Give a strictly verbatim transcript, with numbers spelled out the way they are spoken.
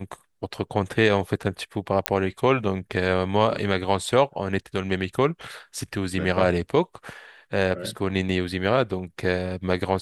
Donc, pour te raconter en fait un petit peu par rapport à l'école, donc euh, moi et ma grande sœur, on était dans le même école. C'était aux Émirats à D'accord. l'époque, euh, parce Ouais. qu'on est né aux Émirats. Donc euh, ma grande